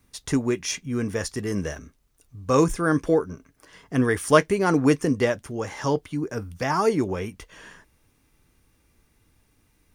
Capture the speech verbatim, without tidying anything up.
to which you invested in them. Both are important, and reflecting on width and depth will help you evaluate